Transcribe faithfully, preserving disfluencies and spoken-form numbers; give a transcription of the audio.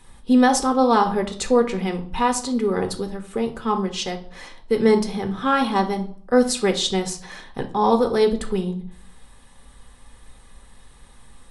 He must not allow her to torture him past endurance with her frank comradeship that meant to him high heaven, earth's richness, and all that lay between.